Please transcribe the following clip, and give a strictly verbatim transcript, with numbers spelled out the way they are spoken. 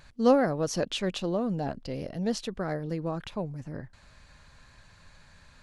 Laura was at church alone that day, and Mister Brierly walked home with her.